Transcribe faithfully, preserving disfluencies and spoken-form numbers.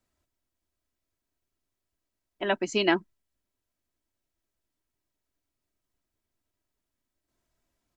En la oficina.